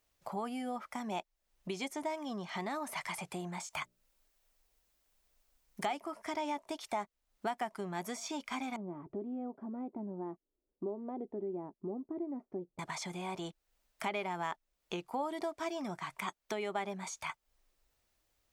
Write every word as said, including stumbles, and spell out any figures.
交友を深め、美術談義に花を咲かせていました。外国からやってきた若く貧しい彼らがアトリエを構えたのは、モンマルトルやモンパルナスといった場所であり、彼らはエコール・ド・パリの画家と呼ばれました。